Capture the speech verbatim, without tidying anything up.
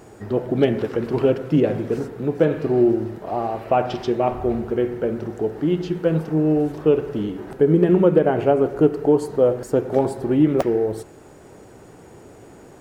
documente, pentru hârtie, adică nu, nu pentru a face ceva concret pentru copii, ci pentru hârtii. Pe mine nu mă deranjează cât costă să construim o